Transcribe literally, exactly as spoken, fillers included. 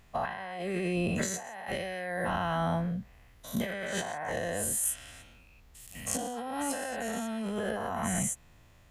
I there um there is so